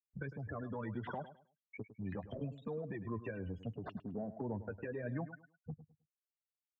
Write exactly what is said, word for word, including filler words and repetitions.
Fesses sont fermées dans les deux sens, sur plusieurs tronçons, des blocages sont aussi souvent en cours dans le Pas-de-Calais à Lyon.